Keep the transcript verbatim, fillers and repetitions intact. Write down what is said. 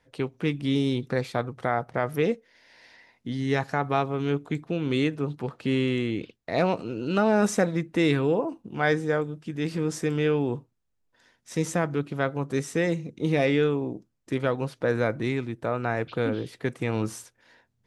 que eu peguei emprestado pra, pra ver e acabava meio que com medo, porque é um- não é uma série de terror, mas é algo que deixa você meio sem saber o que vai acontecer. E aí eu tive alguns pesadelos e tal. Na época, acho que eu tinha uns